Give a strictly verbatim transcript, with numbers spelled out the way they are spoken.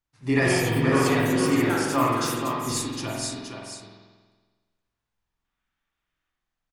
diresse numerosi altri serial storici di successo.